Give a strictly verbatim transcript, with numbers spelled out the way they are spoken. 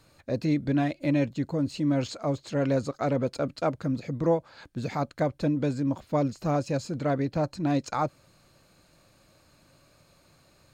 እቲ ብናይ ኤነርጂ ኮንሱመርስ ኣውስትራልያ ዝቐረበ ጸብጻብ ከም ዝሕብሮ ብዙሓት ካብተን በዚ ምኽፋል ዝተሃስያ ስድራ ቤታት ናይ ጸዓት